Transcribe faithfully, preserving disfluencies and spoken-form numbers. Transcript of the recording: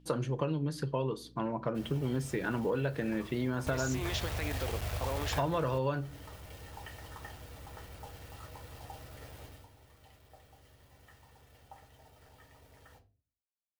بس أنا مش بقارنه بميسي خالص، انا ما قارنتوش بميسي، انا بقول لك ان في مثلا ميسي مش محتاج يتدرب. هو مش عمر هو